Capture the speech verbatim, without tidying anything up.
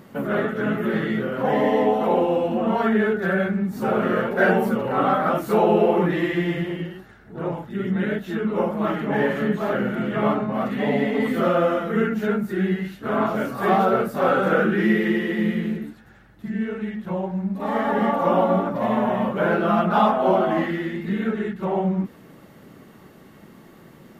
Neue Tänze, Tänze Ragazzoni. Doch die Mädchen, doch die Mädchen, die Matrose, wünschen sich das alte Lied. Tiritom, Tiritom, Bella Napoli, Tiritom.